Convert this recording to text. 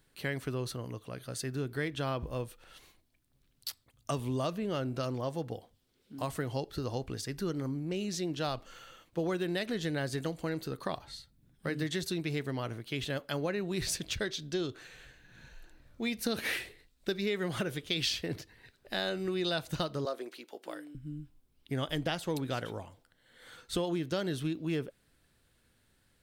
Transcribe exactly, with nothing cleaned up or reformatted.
caring for those who don't look like us. They do a great job of of loving on the unlovable, mm-hmm. offering hope to the hopeless. They do an amazing job. But where they're negligent as they don't point them to the cross, right? Mm-hmm. They're just doing behavior modification. And what did we as a church do? We took the behavior modification and we left out the loving people part, mm-hmm. you know, and that's where we got it wrong. So what we've done is we, we have